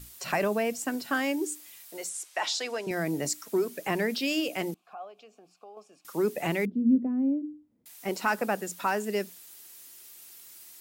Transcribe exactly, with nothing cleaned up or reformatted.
tidal waves sometimes. And especially when you're in this group energy, and colleges and schools is group energy, you guys. And talk about this positive